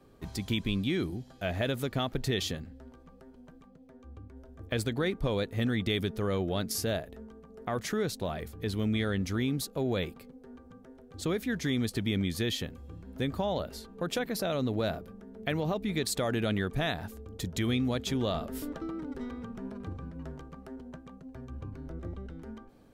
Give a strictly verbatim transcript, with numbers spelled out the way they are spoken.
to keeping you ahead of the competition. As the great poet Henry David Thoreau once said, "Our truest life is when we are in dreams awake." So if your dream is to be a musician, then call us or check us out on the web, and we'll help you get started on your path to doing what you love.